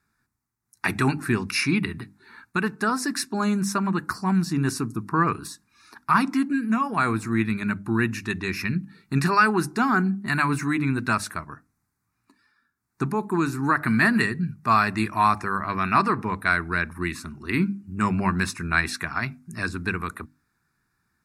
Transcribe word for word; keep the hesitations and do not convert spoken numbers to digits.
I don't feel cheated, but it does explain some of the clumsiness of the prose. I didn't know I was reading an abridged edition until I was done and I was reading the dust cover. The book was recommended by the author of another book I read recently, No More Mister Nice Guy, as a bit of a